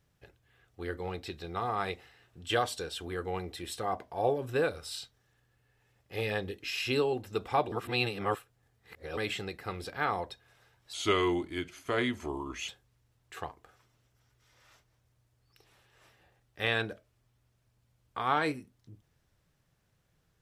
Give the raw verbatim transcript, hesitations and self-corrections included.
We are going to deny justice. We are going to stop all of this and shield the public from any information that comes out. So it favors Trump. And I